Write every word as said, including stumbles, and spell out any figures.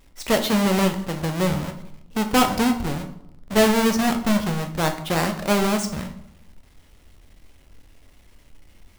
Stretching the length of the limb, he thought deeply, though he was not thinking of Black Jack or Rosmer.